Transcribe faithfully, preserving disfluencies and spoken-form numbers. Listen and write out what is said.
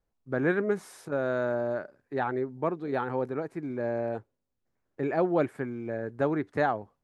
باليرمس آه، يعني برضو يعني هو دلوقتي ال- الاول في الدوري بتاعه.